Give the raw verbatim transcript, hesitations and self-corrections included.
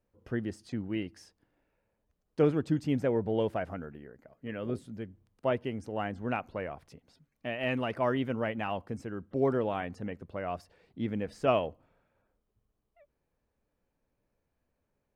previous two weeks, those were two teams that were below five hundred a year ago. You know, those the Vikings, the Lions were not playoff teams, and, and like are even right now considered borderline to make the playoffs, even if so.